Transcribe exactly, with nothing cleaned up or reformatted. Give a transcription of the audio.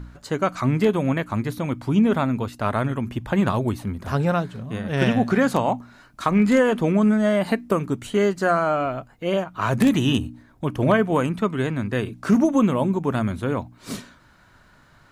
제가 강제 동원의 강제성을 부인을 하는 것이다라는 이런 비판이 나오고 있습니다. 당연하죠. 예. 예. 그리고 그래서 강제 동원을 했던 그 피해자의 아들이 오늘 동아일보와 인터뷰를 했는데 그 부분을 언급을 하면서요.